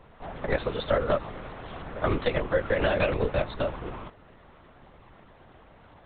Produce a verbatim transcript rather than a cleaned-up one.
I guess I'll just start it up. I'm taking a break right now. I gotta move that stuff.